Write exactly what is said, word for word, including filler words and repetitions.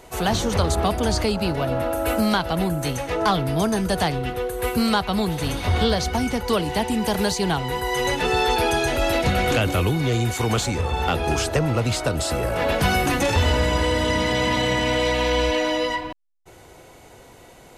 Flaixos dels pobles que hi viuen. Mapamundi, el món en detall. Mapamundi, l'espai d'actualitat internacional. Catalunya Informació. Acostem la distància.